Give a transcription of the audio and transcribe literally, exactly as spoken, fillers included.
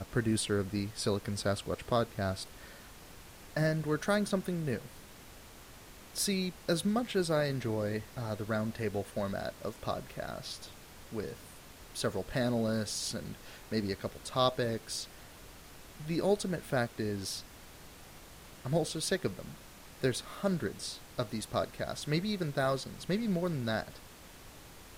producer of the Silicon Sasquatch podcast, and we're trying something new. See, as much as I enjoy uh, the roundtable format of podcast, with several panelists and maybe a couple topics, the ultimate fact is, I'm also sick of them. There's hundreds of these podcasts, maybe even thousands, maybe more than that.